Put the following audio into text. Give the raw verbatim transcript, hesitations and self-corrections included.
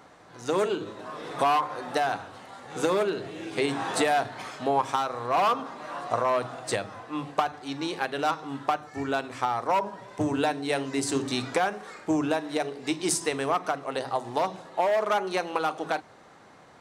Dzul Qa'dah, Dzul Hijjah, Muharram, Rajab. Empat ini adalah empat bulan haram, bulan yang disucikan, bulan yang diistimewakan oleh Allah. Orang yang melakukan